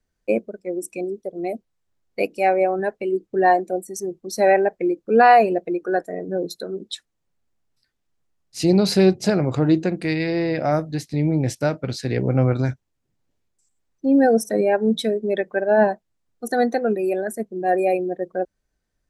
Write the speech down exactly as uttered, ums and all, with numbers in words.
eh, porque busqué en internet de que había una película, entonces me puse a ver la película y la película también me gustó mucho. Sí, no sé, a lo mejor ahorita en qué app de streaming está, pero sería bueno verla. Y me gustaría mucho, me recuerda, justamente lo leí en la secundaria y me recuerda